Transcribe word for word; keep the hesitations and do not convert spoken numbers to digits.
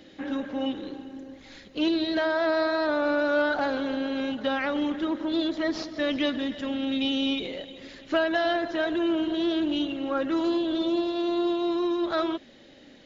إلا أن دعوتكم فاستجبتم لي فلا تلوموني ولوموا